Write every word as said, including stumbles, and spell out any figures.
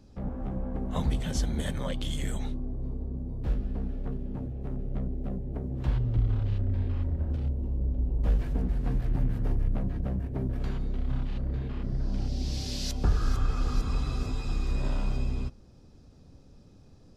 All because of men like you.